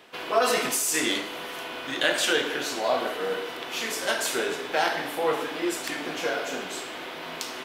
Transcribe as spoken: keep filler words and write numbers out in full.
Well, as you can see, the X-ray crystallographer shoots X-rays back and forth through these two contraptions.